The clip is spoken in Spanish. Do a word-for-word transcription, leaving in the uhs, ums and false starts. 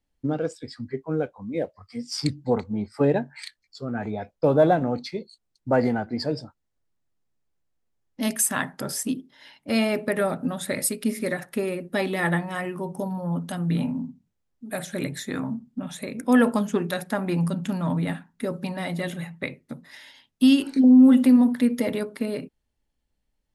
misma restricción que con la comida, porque si por mí fuera, sonaría toda la noche vallenato y salsa. Exacto, sí. Eh, pero no sé si quisieras que bailaran algo como también la selección, no sé, o lo consultas también con tu novia, qué opina ella al respecto. Y un último criterio que